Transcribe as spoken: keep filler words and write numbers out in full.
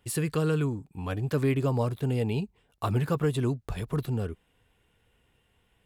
వేసవికాలాలు మరింత వేడిగా మారుతున్నాయని అమెరికా ప్రజలు భయపడుతున్నారు.